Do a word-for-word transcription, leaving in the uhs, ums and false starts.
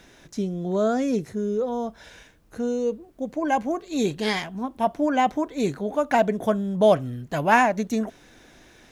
จริงเว้ยคือโอ้คือกูพูดแล้วพูดอีกอ่ะพอพูดแล้วพูดอีกกูก็กลายเป็นคนบ่นแต่ว่าจริงๆ